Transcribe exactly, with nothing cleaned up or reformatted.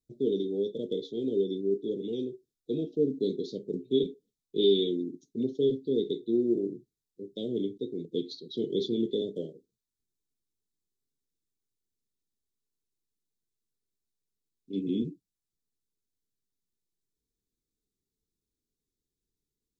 lo dibujó otra persona, lo dibujó tu hermano. ¿Cómo fue el cuento? O sea, ¿por qué? Eh, ¿Cómo fue esto de que tú estabas en este contexto? Eso, eso no me queda claro. Uh -huh.